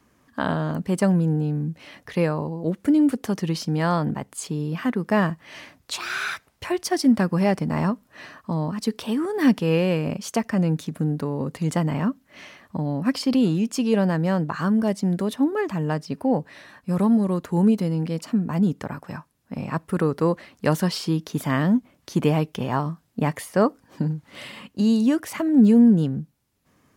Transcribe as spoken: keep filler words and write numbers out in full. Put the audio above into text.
아, 배정민님. 그래요. 오프닝부터 들으시면 마치 하루가 쫙 펼쳐진다고 해야 되나요? 어, 아주 개운하게 시작하는 기분도 들잖아요. 어, 확실히 일찍 일어나면 마음가짐도 정말 달라지고 여러모로 도움이 되는 게 참 많이 있더라고요. 네, 앞으로도 여섯 시 기상 기대할게요. 약속. 이육삼육 님.